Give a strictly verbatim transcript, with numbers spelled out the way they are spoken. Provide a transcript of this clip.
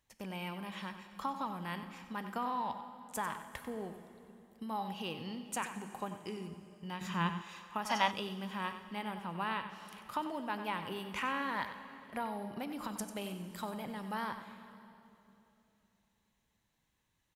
ไปแล้วนะคะข้อความเหล่านั้นมันก็จะถูกมองเห็นจากบุคคลอื่นนะคะเพราะฉะนั้นเองนะคะแน่นอนค่ะว่าข้อมูลบางอย่างเองถ้าเราไม่มีความจำเป็นเขาแนะนำว่า